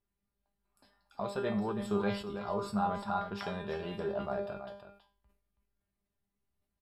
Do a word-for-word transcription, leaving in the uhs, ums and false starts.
Außerdem wurden zu Recht die Ausnahmetatbestände der Regel erweitert.